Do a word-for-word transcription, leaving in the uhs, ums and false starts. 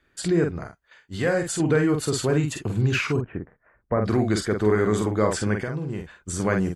Следно. Яйца удается сварить в мешочек. Подруга, с которой разругался накануне, звонит